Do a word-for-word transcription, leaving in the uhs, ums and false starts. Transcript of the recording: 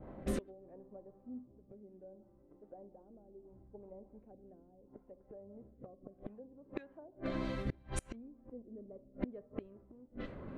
eines Magazins zu verhindern, das einen damaligen prominenten Kardinal des sexuellen Missbrauchs von Kindern überführt hat. Sie sind in den letzten Jahrzehnten